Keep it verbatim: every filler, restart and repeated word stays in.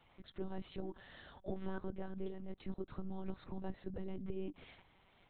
exploration. On va regarder la nature autrement lorsqu'on va se balader.